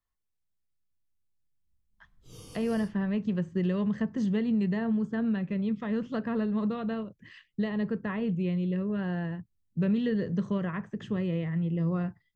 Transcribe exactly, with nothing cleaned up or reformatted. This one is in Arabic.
ايوه انا فاهماكي، بس اللي هو ما خدتش بالي ان ده مسمى كان ينفع يطلق على الموضوع دوت. لا انا كنت عادي يعني اللي هو بميل للادخار عكسك شويه، يعني اللي هو